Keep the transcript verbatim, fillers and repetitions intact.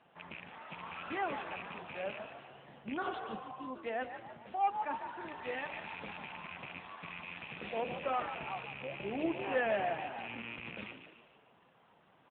Девушка супер, ножки супер, попка супер, попка супер.